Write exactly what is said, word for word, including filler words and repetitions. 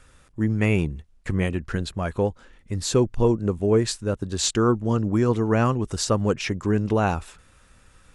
"Remain," commanded Prince Michael, in so potent a voice that the disturbed one wheeled around with a somewhat chagrined laugh.